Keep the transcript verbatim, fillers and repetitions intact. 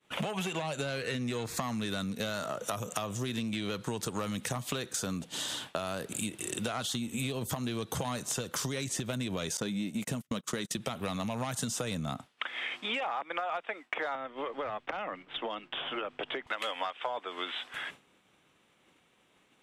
What was it like there in your family then? Uh, I, I was reading you were brought up Roman Catholics, and uh, you, that actually your family were quite uh, creative anyway, so you, you come from a creative background. Am I right in saying that? Yeah, I mean, I, I think, uh, well, our parents weren't uh, particularly, I mean, my father was